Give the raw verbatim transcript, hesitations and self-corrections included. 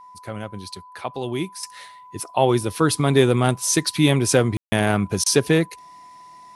coming up in just a couple of weeks. It's always the first Monday of the month, six p.m. to seven p.m. Pacific.